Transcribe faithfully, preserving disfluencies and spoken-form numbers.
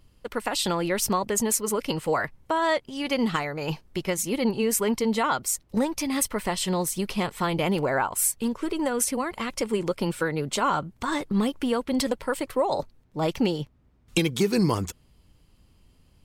The professional your small business was looking for. But you didn't hire me because you didn't use LinkedIn Jobs. LinkedIn has professionals you can't find anywhere else, including those who aren't actively looking for a new job, but might be open to the perfect role, like me. In a given month,